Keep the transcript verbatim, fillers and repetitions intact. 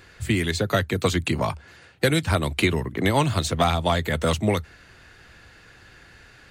fiilis ja kaikki tosi kivaa. Ja nyt hän on kirurgi, niin onhan se vähän vaikeaa, jos mulle